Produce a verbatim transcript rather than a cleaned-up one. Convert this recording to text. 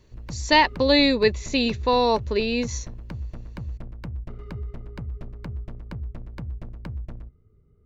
Set blue with C four, please.